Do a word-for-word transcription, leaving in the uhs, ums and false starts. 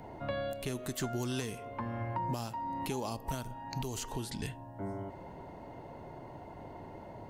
কেউ কিছু বললে বা কেউ আপনার দোষ খুঁজলে।